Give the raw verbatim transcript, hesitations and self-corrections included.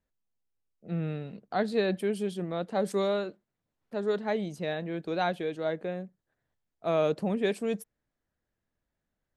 嗯，而且就是什么，他说，他说他以前就是读大学的时候还跟呃同学出去。